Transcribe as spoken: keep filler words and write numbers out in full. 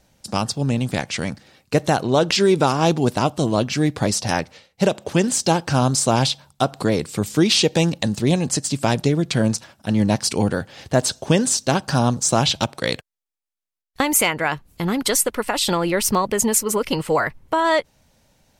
Responsible manufacturing. Get that luxury vibe without the luxury price tag. Hit up quince.com slash upgrade for free shipping and three sixty-five day returns on your next order. That's quince.com slash upgrade. I'm Sandra, and I'm just the professional your small business was looking for. But